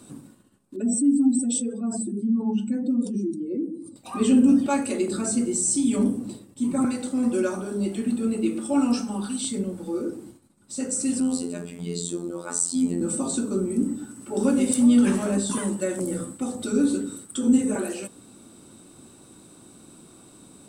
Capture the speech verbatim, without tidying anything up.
La saison s'achèvera ce dimanche quatorze juillet, mais je ne doute pas qu'elle ait tracé des sillons qui permettront de, leur donner, de lui donner des prolongements riches et nombreux. Cette saison s'est appuyée sur nos racines et nos forces communes pour redéfinir une relation d'avenir porteuse tournée vers la jeunesse.